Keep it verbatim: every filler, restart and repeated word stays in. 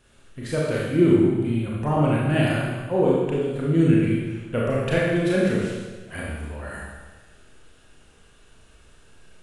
except that you, being a prominent man, owe it to the community to protect its interests, added the lawyer.